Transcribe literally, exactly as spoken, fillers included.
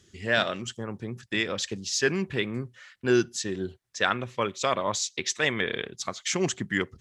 her, og nu skal jeg have nogle penge for det, og skal de sende penge ned til, til andre folk, så er der også ekstreme transaktionsgebyr på